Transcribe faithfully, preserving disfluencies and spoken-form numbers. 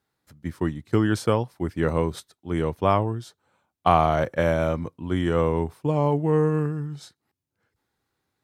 Before You Kill Yourself with your host, Leo Flowers. I am Leo Flowers.